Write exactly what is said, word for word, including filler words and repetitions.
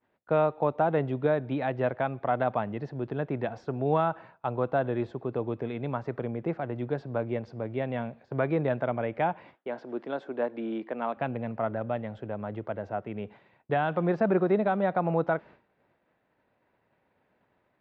ke kota dan juga diajarkan peradaban. Jadi sebetulnya tidak semua anggota dari suku Togotil ini masih primitif, ada juga sebagian-sebagian yang sebagian di antara mereka yang sebetulnya sudah dikenalkan dengan peradaban yang sudah maju pada saat ini. Dan pemirsa, berikut ini kami akan memutar